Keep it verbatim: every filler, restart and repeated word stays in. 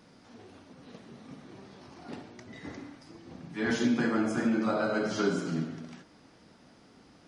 Wiersz interwencyjny dla Ewy Drzyzgi.